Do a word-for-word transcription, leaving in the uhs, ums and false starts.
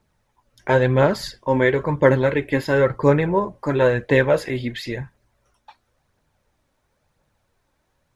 Además, Homero compara la riqueza de Orcónimo con la de Tebas egipcia.